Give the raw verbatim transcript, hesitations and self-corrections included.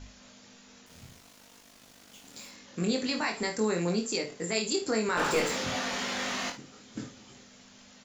Мне плевать на твой иммунитет. Зайди в Play Market.